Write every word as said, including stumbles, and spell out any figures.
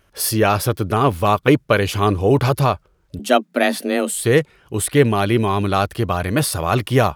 سیاست داں واقعی پریشان ہو اٹھا تھا جب پریس نے اس سے اس کے مالی معاملات کے بارے میں سوال کیا۔